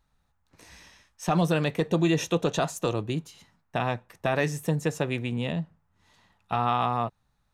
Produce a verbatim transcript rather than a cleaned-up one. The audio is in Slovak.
Samozrejme, keď to budeš toto často robiť, tak tá rezistencia sa vyvinie a